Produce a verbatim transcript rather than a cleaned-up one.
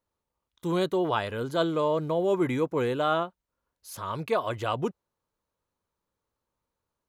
तुवें तो व्हायरल जाल्लो नवो व्हिडियो पळयला? सामकें अजापूच